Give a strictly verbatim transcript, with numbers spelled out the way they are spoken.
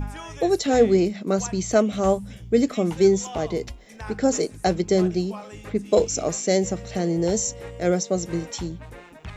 Over time, we must be somehow really convinced by it, because it evidently cripples our sense of cleanliness and responsibility.